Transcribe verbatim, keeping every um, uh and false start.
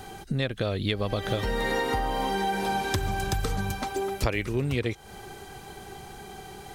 נרגע יבא בקה פרידון ירק